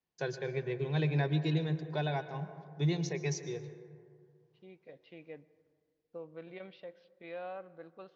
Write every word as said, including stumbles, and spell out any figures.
Search करके देख लूंगा, लेकिन अभी के लिए मैं तुक्का लगाता हूँ विलियम शेक्सपियर। ठीक है ठीक है, तो विलियम शेक्सपियर बिल्कुल